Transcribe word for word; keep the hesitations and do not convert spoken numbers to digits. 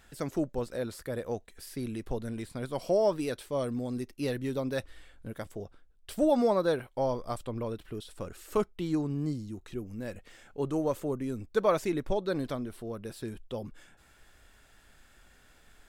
Som fotbollsälskare och Sillypodden-lyssnare så har vi ett förmånligt erbjudande när du kan få två månader av Aftonbladet Plus för fyrtionio kronor. Och då får du ju inte bara Sillypodden utan du får dessutom